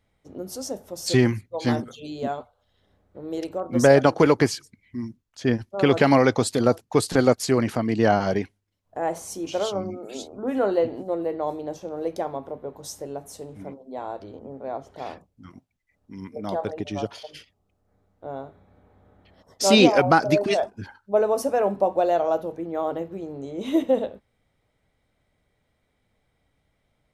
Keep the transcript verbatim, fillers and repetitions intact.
Non so se fosse Sì, tipo sì. magia, non mi ricordo se Beh, era... no, quello che, si- mm, sì, che lo No, chiamano le costella- costellazioni familiari. eh sì, Ci però sono- non- lui non le, non le nomina, cioè non le chiama proprio costellazioni mm, familiari, in realtà, no, mm, le no, chiama in perché ci sono... un'altra... eh. No, Sì, eh, io ma di qui... cioè, volevo sapere un po' qual era la tua opinione, quindi...